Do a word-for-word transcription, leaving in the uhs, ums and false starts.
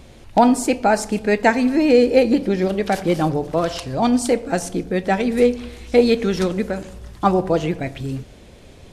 On ne sait pas ce qui peut arriver, ayez toujours du papier dans vos poches. On ne sait pas ce qui peut arriver, ayez toujours du pa- dans vos poches du papier.